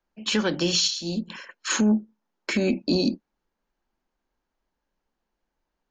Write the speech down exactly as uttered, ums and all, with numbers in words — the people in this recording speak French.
Lecture d'Eishi Fukui.